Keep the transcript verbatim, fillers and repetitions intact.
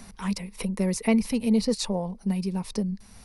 I don't think there is anything in it at all, Lady Lufton.